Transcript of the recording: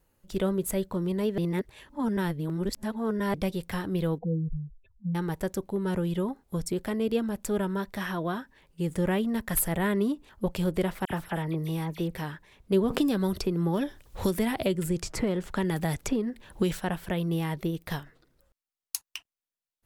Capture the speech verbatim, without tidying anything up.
Kilomita ikũmi na ithano ona thĩ mũrutagona ndagĩka mĩrongo ĩrĩ na matatũ kuma Ruiru gũtuĩkanĩria matũra ma Kahawa, Githurai na Kasarani ũkĩhũthĩra barabara nene ya Thika. Nĩguo kinya Mountain Mall, hũthĩra exit twelve kana thirteen wĩ barabara-inĩ ya Thika.